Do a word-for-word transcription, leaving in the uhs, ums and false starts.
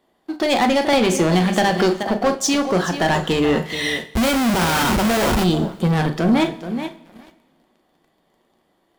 本当にありがたいですよね。働く、心地よく働ける。メンバーもいいってなるとね。